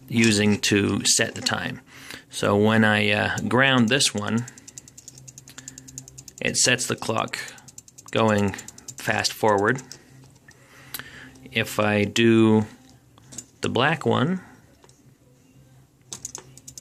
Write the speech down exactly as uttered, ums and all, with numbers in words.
using to set the time. So when I uh, ground this one, it sets the clock going fast forward. If I do the black one,